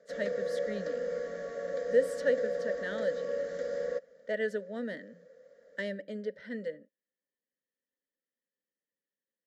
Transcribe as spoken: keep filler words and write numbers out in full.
type of screening, this type of technology, that as a woman, I am independent